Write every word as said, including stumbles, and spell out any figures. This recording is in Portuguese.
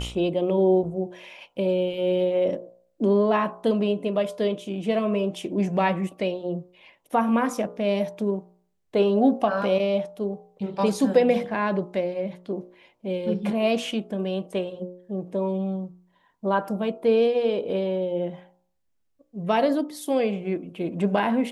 chega novo. É, lá também tem bastante, geralmente os bairros têm farmácia perto, tem UPA Ah, perto, tem importante. supermercado perto, é, Uhum. creche também tem. Então, lá tu vai ter é, várias opções de, de, de bairros